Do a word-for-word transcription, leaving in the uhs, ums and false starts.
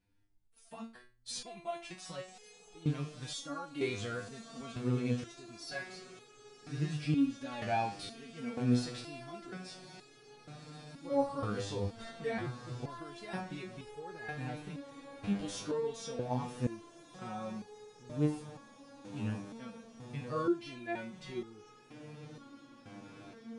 fuck so much. It's like, you know, the stargazer wasn't really interested in sex. His genes died out, you know, in the sixteen hundreds. Or hers. Yeah. Or hers, yeah, before that. And I think people struggle so often um, with, you know, an urge in them to